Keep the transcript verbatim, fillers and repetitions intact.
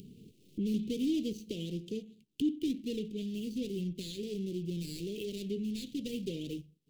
Nel periodo storico tutto il Peloponneso orientale e meridionale era dominato dai Dori.